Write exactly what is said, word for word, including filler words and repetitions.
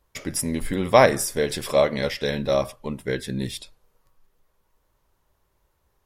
Spitzengefühl weiß, welche Fragen er stellen darf und welche nicht.